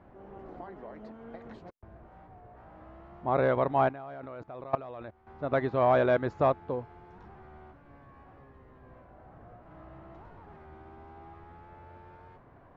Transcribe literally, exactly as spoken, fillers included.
Mari ei varmaan ennen ajanut edes tällä radalla, niin sen takia se ajelee missä sattuu.